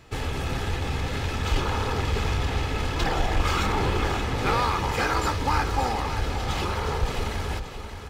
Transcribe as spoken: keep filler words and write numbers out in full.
Now, get on the platform!